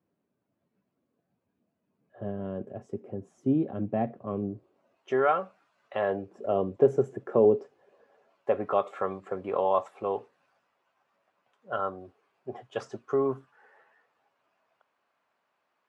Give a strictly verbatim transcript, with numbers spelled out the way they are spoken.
And as you can see, I'm back on Jira, and um, this is the code that we got from, from the OAuth flow. Um, just to prove,